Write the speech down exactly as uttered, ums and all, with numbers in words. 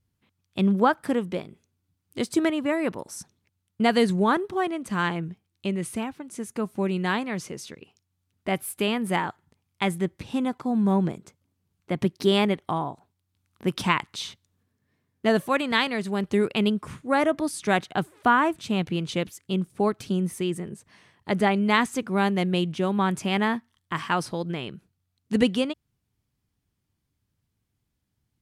And what could have been? There's too many variables. Now, there's one point in time in the San Francisco forty-niners history that stands out as the pinnacle moment that began it all, the catch. Now, the forty-niners went through an incredible stretch of five championships in fourteen seasons, a dynastic run that made Joe Montana a household name. The beginning